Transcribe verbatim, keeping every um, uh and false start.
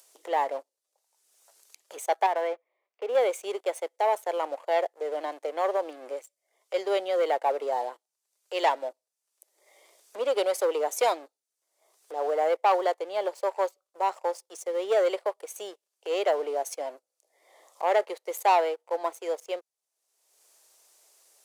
Y claro, esa tarde quería decir que aceptaba ser la mujer de don Antenor Domínguez, el dueño de la Cabriada, el amo. Mire que no es obligación. La abuela de Paula tenía los ojos bajos y se veía de lejos que sí, que era obligación. Ahora que usted sabe cómo ha sido siempre